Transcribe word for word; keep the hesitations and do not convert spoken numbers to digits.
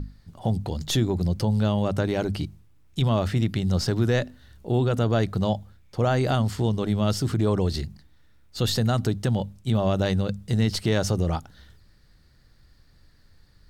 香港、中国のトンガンを渡り歩き、今はフィリピンのセブで大型バイクのトライアンフを乗り回す不良老人、そして何といっても今話題の エヌエイチケー 朝ドラ